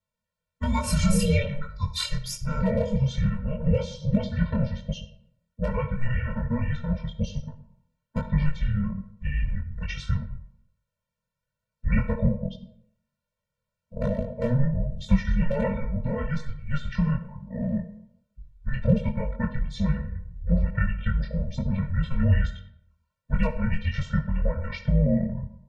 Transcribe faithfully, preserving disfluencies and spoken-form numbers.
Осуществляем волшебство. В смысле, у вас, у вас нет хороших способов. Правда, не уверен, но есть хороший способ. Покажите и по часам. Нет такого просто. С точки зрения морали, ну да, если, если человек не просто так покинет свою, можно перейти в школу, если у него есть понятное этическое понимание, что